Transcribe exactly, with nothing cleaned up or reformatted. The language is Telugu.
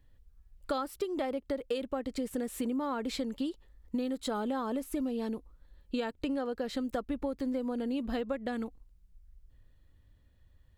కాస్టింగ్ డైరెక్టర్ ఏర్పాటు చేసిన సినిమా ఆడిషన్కి నేను చాలా ఆలస్యమయ్యాను, యాక్టింగ్ అవకాశం తప్పిపోతుందేమోనని భయపడ్డాను.